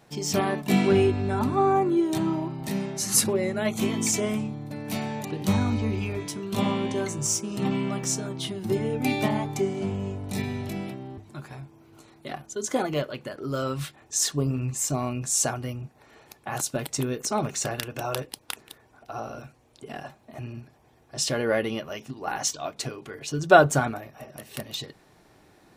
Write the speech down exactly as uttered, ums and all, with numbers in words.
'cause I've been waiting on you since when I can't say. But now you're here, tomorrow doesn't seem like such a very bad day. Okay, yeah, so it's kind of got like that love swing song sounding aspect to it, so I'm excited about it. Uh, yeah, and I started writing it like last October, so it's about time I, I, I finish it.